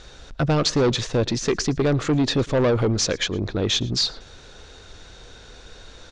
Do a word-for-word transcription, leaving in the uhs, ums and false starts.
About the age of thirty-six, he became privy to follow homosexual inclinations.